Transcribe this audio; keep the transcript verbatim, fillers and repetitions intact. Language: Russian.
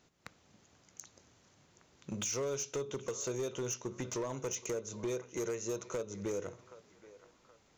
джой что ты посоветуешь купить лампочки от сбер и розетка от сбера